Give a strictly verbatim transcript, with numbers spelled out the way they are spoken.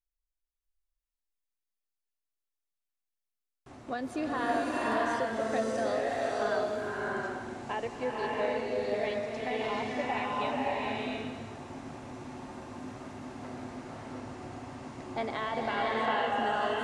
Once you have most of the crystals um, out of your beaker, you're going to turn off the vacuum and add about five mils